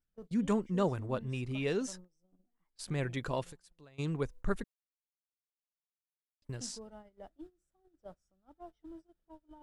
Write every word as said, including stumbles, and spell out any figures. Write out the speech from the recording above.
You don't know in what need he is, Smerdjikov explained with perfect